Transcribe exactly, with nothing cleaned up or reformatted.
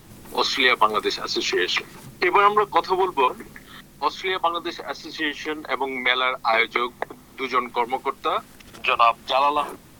Australia Bangladesh association. এবার আমরা কথা বলবো অস্ট্রেলিয়া বাংলাদেশ অ্যাসোসিয়েশন এবং মেলার আয়োজক দুজন কর্মকর্তা জনাব জালাল